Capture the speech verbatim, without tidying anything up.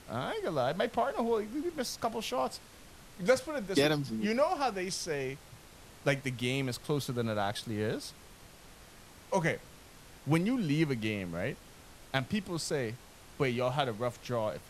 I ain't gonna lie. My partner, we missed a couple shots. Let's put it this Get way. Him, you know how they say, like, the game is closer than it actually is? Okay. When you leave a game, right? And people say, wait, y'all had a rough draw. If